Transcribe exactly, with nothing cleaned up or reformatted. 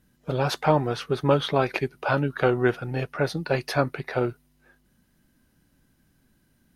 The Las Palmas was most likely the Panuco River near present-day Tampico.